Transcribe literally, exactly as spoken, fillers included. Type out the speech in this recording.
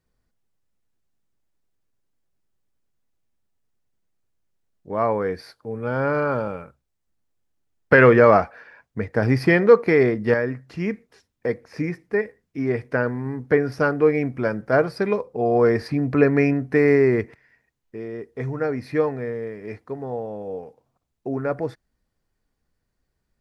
Wow, es una... Pero ya va. Me estás diciendo que ya el chip existe y están pensando en implantárselo o es simplemente, eh, es una visión, eh, es como una posibilidad.